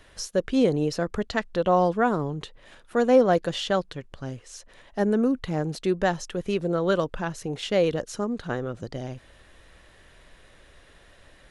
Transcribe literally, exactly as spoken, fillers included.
The peonies are protected all round, for they like a sheltered place, and the moutans do best with even a little passing shade at some time of the day.